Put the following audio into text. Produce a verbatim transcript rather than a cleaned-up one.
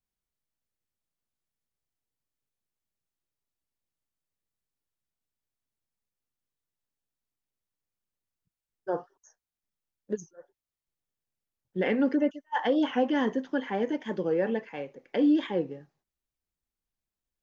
بالظبط. بالظبط. لانه كده كده اي حاجه هتدخل حياتك هتغير لك حياتك، اي حاجه.